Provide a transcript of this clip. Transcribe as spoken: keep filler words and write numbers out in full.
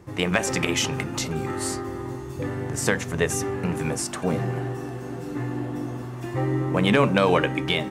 The investigation continues. The search for this infamous twin. When you don't know where to begin,